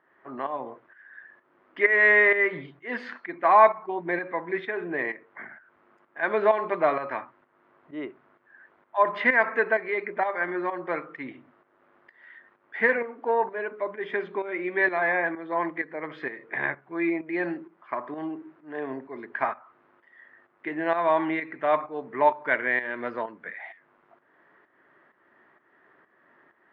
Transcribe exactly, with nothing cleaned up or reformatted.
सुनाओ कि इस किताब को मेरे पब्लिशर्स ने अमेज़ॉन पर डाला था जी, और छः हफ्ते तक ये किताब अमेज़ॉन पर थी। फिर उनको, मेरे पब्लिशर्स को ईमेल आया अमेज़ॉन की तरफ से, कोई इंडियन खातून ने उनको लिखा कि जनाब हम ये किताब को ब्लॉक कर रहे हैं अमेज़ॉन पे।